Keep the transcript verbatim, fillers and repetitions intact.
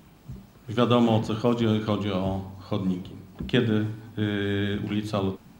Wiadomo, o co chodzi, chodzi o chodniki. Kiedy yy, ulica